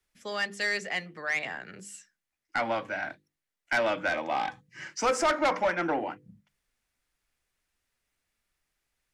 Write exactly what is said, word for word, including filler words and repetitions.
influencers and brands. I love that. I love that a lot. So let's talk about point number one.